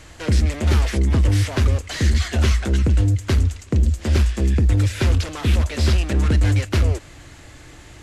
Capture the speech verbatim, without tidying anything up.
Nuts in your mouth, motherfucker. You can filter my fucking semen running down your throat.